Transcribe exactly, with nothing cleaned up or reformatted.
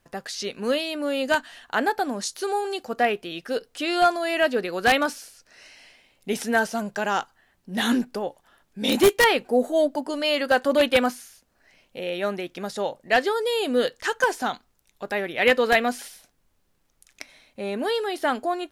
私、むいむいがあなたの質問に答えていく キューアンドエー ラジオでございます。リスナーさんから、なんと、めでたいご報告メールが届いています。えー、読んでいきましょう。ラジオネーム、たかさん。お便りありがとうございます。えー、むいむいさん、こんに